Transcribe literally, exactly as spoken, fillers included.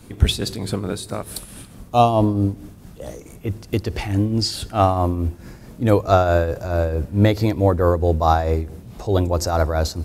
persisting some of this stuff? Um, it, it depends. Um, you know, uh, uh, making it more durable by pulling what's out of our S M